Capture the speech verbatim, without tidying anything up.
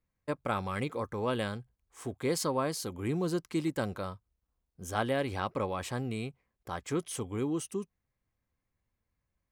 त्या प्रामाणीक ऑटोवाल्यान फुकेसवाय सगळी मजत केली तांकां, जाल्यार ह्या प्रवाशांनी ताच्योच सगळ्यो वस्तू